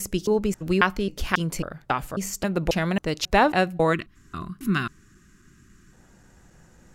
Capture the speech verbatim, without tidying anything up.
speaking will be we Kathy Kington offer. The chairman of the Bev of board.